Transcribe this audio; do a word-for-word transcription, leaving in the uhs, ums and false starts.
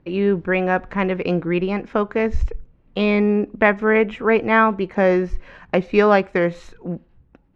You bring up kind of ingredient focused in beverage right now, because I feel like there's